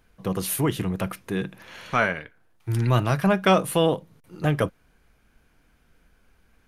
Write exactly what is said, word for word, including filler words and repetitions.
って私すごい広めたくて、はい。まあなかなかそう、なんか